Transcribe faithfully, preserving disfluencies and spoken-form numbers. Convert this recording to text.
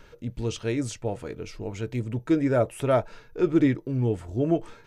e pelas raízes poveiras. O objetivo do candidato será abrir um novo rumo